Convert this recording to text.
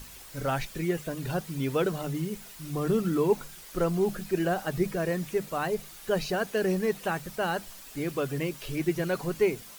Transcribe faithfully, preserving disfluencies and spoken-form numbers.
राष्ट्रीय संघात निवड व्हावी म्हणून लोक प्रमुख क्रीडा अधिकाऱ्यांचे पाय कशा तऱ्हेने चाटतात ते बघणे खेदजनक होते.